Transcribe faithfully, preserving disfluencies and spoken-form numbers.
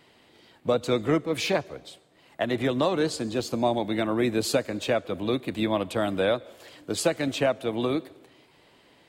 but to a group of shepherds. And if you'll notice, in just a moment, we're going to read the second chapter of Luke, if you want to turn there. The second chapter of Luke,